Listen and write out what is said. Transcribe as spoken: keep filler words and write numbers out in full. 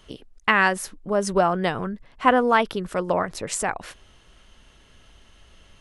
as was well known, had a liking for Lawrence herself.